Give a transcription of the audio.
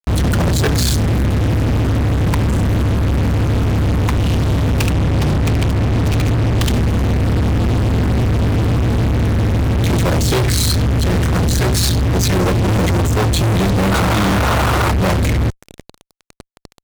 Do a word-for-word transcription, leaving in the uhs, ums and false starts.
It's six, two point six, let's hear what one hundred fourteen is going to be like.